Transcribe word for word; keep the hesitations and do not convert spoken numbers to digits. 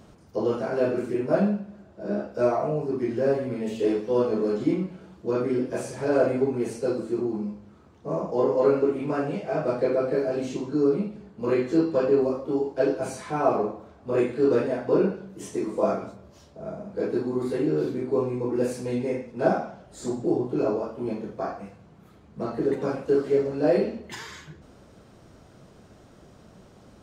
Allah Ta'ala berfirman, A'udzu billahi minasyaitonir rajim wa bil ashari hum yastaghfirun. Orang-orang beriman ni, bakal-bakal ahli syurga ni, mereka pada waktu al-ashar mereka banyak beristighfar. Kata guru saya, lebih kurang lima belas minit nak subuh, itulah waktu yang tepat ni. Maka lepas terqiyamul lail,